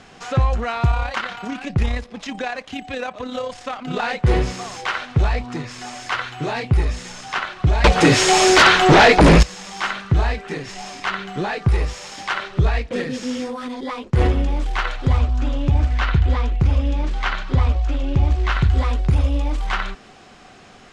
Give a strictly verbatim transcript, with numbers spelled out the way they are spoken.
It's alright, we could dance, but you gotta keep it up a little something like this, like this, like this, like this, like this, like this, like this, like this. Baby, do you want it like this, like this, like this, like this, like this?